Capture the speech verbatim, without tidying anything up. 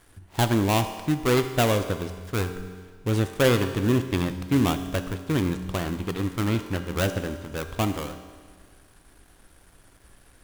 having lost two brave fellows of his troop, was afraid of diminishing it too much by pursuing this plan to get information of the residence of their plunderer.